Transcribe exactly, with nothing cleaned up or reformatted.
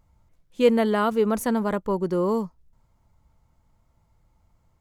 என்னல்லாம் விமர்சனம் வரப்போகுதோ!